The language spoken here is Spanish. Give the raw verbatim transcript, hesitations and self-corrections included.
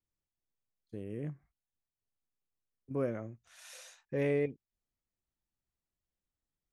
Sí. Bueno. Eh,